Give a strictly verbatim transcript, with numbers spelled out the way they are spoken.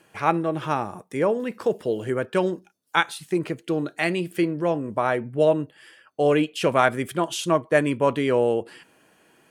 hand on heart, the only couple who I don't actually think have done anything wrong by one or each other, either they've not snogged anybody or